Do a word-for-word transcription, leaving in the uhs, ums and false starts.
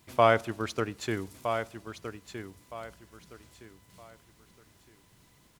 five through verse thirty-two, five through verse thirty-two, five through verse thirty-two, five through verse thirty-two.